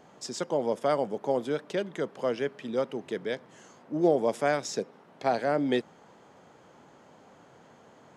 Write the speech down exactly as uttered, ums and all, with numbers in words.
C'est ça qu'on va faire. On va conduire quelques projets pilotes au Québec où on va faire cette paramétrie